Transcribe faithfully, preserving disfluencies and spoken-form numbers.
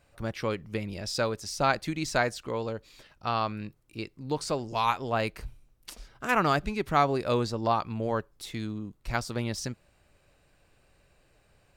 Metroidvania. So it's a side, two D side scroller. Um, it looks a lot like, I don't know, I think it probably owes a lot more to Castlevania Symphony